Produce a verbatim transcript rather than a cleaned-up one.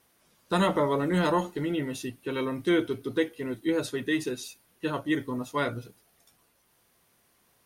Tänapäeval on üha rohkem inimesi, kellel on töö tõttu tekkinud ühes või teises kehapiirkonnas vaevused.